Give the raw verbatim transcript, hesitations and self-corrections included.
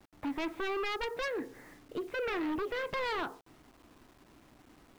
駄菓子屋のおばちゃん、いつもありがとう。